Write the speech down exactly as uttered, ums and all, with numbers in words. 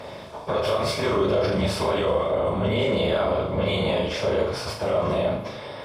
транслирую даже не свое мнение, а мнение человека со стороны,